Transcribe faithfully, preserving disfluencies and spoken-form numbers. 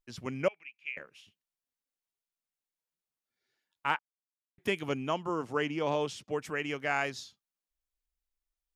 is when nobody cares. I think of a number of radio hosts, sports radio guys,